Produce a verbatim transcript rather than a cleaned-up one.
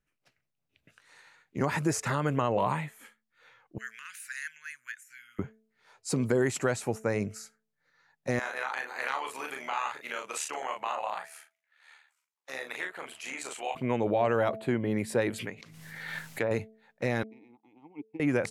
You know, I had this time in my life where my family went through some very stressful things. And, and, I, and I was living my, you know, the storm of my life. And here comes Jesus walking on the water out to me, and he saves me. Okay? And I want to tell you that